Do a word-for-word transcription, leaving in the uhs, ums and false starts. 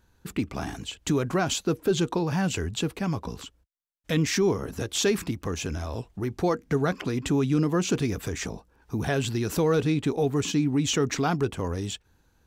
safety plans to address the physical hazards of chemicals. Ensure that safety personnel report directly to a university official who has the authority to oversee research laboratories